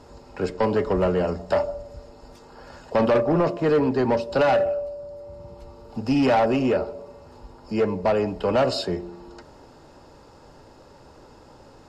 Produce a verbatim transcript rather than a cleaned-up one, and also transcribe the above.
responde con la lealtad. Cuando algunos quieren demostrar día a día y envalentonarse